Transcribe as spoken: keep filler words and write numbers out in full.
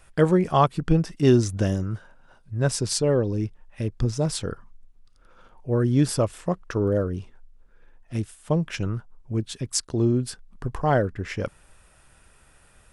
Every occupant is, then, necessarily a possessor, or usufructuary, a function which excludes proprietorship.